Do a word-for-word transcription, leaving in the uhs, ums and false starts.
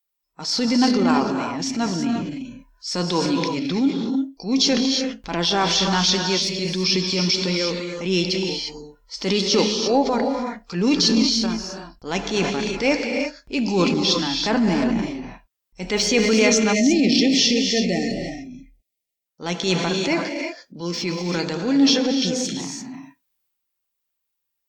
Особенно главные, основные. Садовник-ведун, кучер, поражавший наши детские души тем, что ел редьку, старичок-повар, ключница, лакей Бартек и горничная Корнелия. Это все были основные, жившие годами. Лакей Бартек был фигура довольно живописная.